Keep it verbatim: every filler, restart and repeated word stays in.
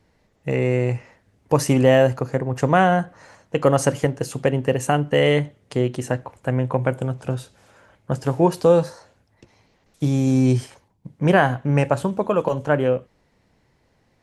eh, posibilidad de escoger mucho más, de conocer gente súper interesante que quizás co- también comparte nuestros, nuestros gustos. Y mira, me pasó un poco lo contrario.